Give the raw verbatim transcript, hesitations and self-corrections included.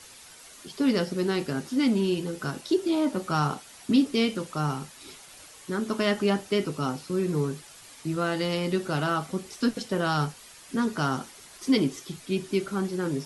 一人で遊べないから常になんか来てとか見てとかなんとか役やってとかそういうのを言われるから、こっちとしたらなんか常につきっきりっていう感じなんです